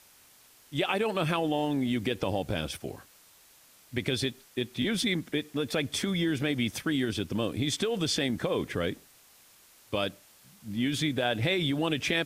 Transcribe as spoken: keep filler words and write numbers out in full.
Yeah, I don't know how long you get the hall pass for, because it, it usually it, it's like two years, maybe three years at the most. He's still the same coach, right? But usually that, hey, you won a championship.